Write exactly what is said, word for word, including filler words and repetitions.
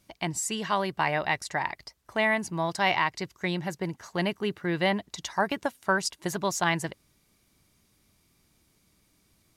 and Sea Holly Bioextract. Clarins Multi-Active Cream has been clinically proven to target the first visible signs of